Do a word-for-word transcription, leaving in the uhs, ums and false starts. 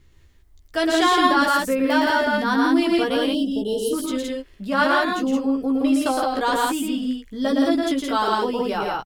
घनश्याम दास बिड़ला नानुएं ब'रें दी बरेसू च ञारां जून उन्नी सौ त्रासी गी लंदन च काल होई गेआ।